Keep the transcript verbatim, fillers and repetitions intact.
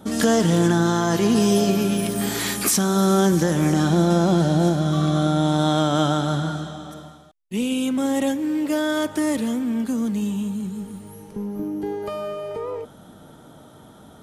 करणारी चांदणा प्रेम रंगात रंगुनी